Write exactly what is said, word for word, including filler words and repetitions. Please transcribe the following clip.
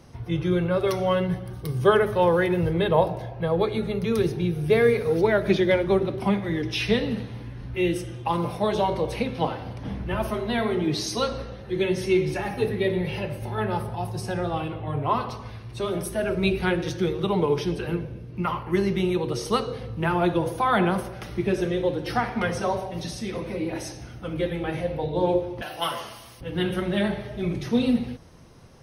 You do another one vertical right in the middle. Now what you can do is be very aware, because you're gonna go to the point where your chin is on the horizontal tape line. Now from there, when you slip, you're gonna see exactly if you're getting your head far enough off the center line or not. So instead of me kind of just doing little motions and not really being able to slip, now I go far enough because I'm able to track myself and just see, okay, yes, I'm getting my head below that line. And then from there, in between,